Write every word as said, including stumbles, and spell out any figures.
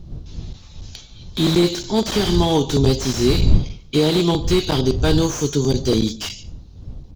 Il est entièrement automatisé et alimenté par des panneaux photovoltaïques.